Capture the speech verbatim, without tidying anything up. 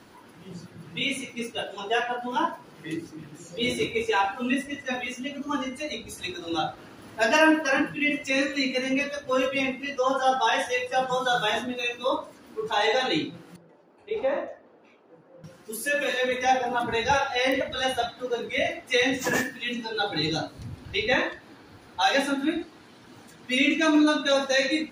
बीस इक्कीस का तो क्या कर दूंगा बीस इक्कीस, आप उन्नीस का बीस लिख दूंगा, नीचे इक्कीस लिख दूंगा। अगर हम करंट पीरियड चेंज नहीं करेंगे तो कोई भी एंट्री दो हज़ार बाईस एक चार दो हज़ार बाईस में करें तो उठाएगा नहीं, ठीक है। उससे पहले में क्या करना पड़ेगा, एंड प्लस अप टू करके चेंज करंट पीरियड करना पड़ेगा, ठीक है। आगे समझिए, पीरियड का मतलब क्या होता है कि